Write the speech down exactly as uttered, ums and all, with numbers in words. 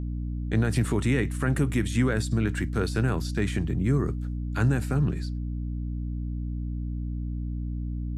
In nineteen forty-eight, Franco gives U S military personnel stationed in Europe and their families